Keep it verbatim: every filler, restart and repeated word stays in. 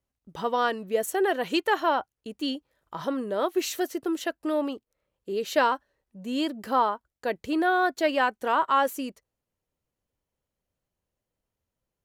भवान् व्यसनरहितः इति अहं न विश्वसितुं शक्नोमि। एषा दीर्घा कठिना च यात्रा आसीत्।